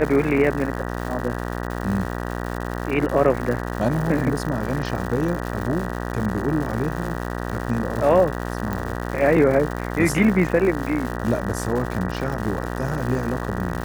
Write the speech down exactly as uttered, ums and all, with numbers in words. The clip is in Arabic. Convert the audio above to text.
بيقول لي يا ابني اللي انت بتسمعه ده مم. ايه القرف ده؟ مع ان هو كان بيسمع اغاني شعبيه، ابوه كان بيقول له عليها يا ابني القرف اه اللي بتسمعه ده. ايوه ايوه بس الجيل بيسلم جيل. لا بس هو كان شعبي وقتها ليه علاقه بال